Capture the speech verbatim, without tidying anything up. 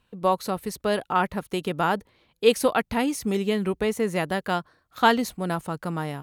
Box office پر آٹھ ہفتے کے بعد ایک سو اٹھایس ملین روپے سے زیادہ کا خالص منافع کمایا ۔